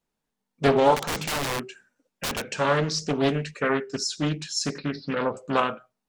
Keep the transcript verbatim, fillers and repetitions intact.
The walk continued, and at times the wind carried the sweet, sickly smell of blood.